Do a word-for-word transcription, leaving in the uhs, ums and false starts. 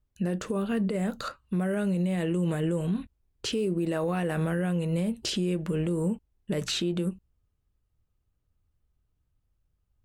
Latwok adek ma rangine alum alum tye i wi lawala ma rangine tye bulu lacido.